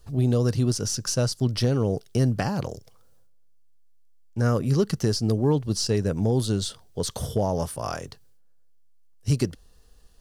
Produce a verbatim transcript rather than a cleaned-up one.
we know that he was a successful general in battle. Now, you look at this, and the world would say that Moses was qualified. He could